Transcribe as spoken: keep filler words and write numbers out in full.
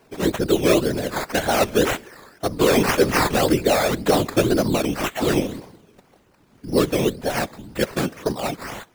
into the wilderness to have this abrasive, smelly guy dunk them in a muddy stream. Were they that different from us?